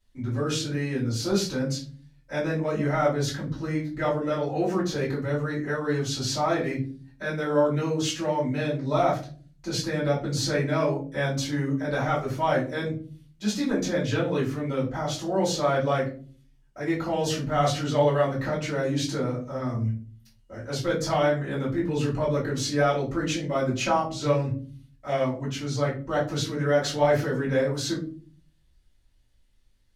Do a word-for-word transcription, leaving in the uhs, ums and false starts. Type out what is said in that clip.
diversity and assistance. And then what you have is complete governmental overtake of every area of society, and there are no strong men left to stand up and say no and to and to have the fight. And just even tangentially from the pastoral side, like I get calls from pastors all around the country. I used to, um, I spent time in the People's Republic of Seattle preaching by the CHOP zone, uh, which was like breakfast with your ex-wife every day. It was super